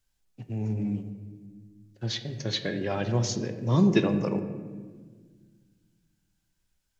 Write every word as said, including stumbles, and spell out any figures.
うん。確かに確かに。いや、ありますね。なんでなんだろ